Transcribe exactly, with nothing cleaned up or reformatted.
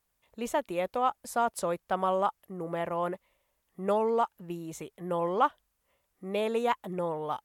Lisätietoa saat soittamalla numeroon nolla viisi nolla neljä nolla